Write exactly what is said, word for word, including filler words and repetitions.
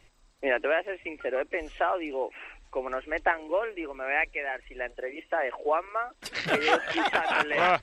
Mira, te voy a ser sincero, he pensado, digo, como nos metan gol, digo, me voy a quedar sin la entrevista de Juanma, que yo escuchándole